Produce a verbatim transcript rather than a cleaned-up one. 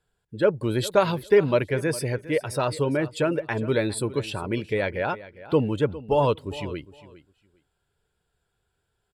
جب گزشتہ ہفتے مرکزِ صحت کے اثاثوں میں چند ایمبولینسوں کو شامل کیا گیا تو مجھے بہت خوشی ہوئی۔